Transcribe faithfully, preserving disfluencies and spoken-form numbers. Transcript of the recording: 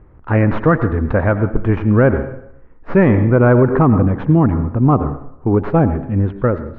I instructed him to have the petition ready, saying that I would come the next morning with the mother, who would sign it in his presence.